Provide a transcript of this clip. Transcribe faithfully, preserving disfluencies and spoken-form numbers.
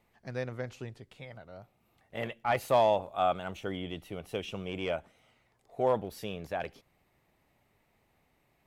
and then eventually into Canada. And I saw, um, and I'm sure you did too, on social media, horrible scenes out of